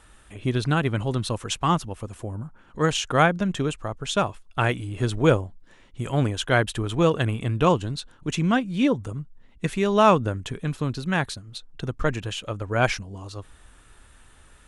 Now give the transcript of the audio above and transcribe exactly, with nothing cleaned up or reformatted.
He does not even hold himself responsible for the former, or ascribe them to his proper self, that is his will. He only ascribes to his will any indulgence which he might yield them if he allowed them to influence his maxims to the prejudice of the rational laws of